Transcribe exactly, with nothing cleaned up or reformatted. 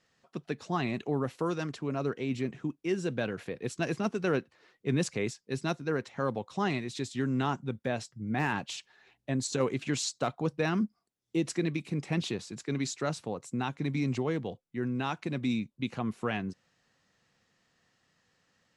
with the client or refer them to another agent who is a better fit. It's not, it's not that they're, a, in this case, it's not that they're a terrible client. It's just, you're not the best match. And so if you're stuck with them, it's going to be contentious. It's going to be stressful. It's not going to be enjoyable. You're not going to be become friends.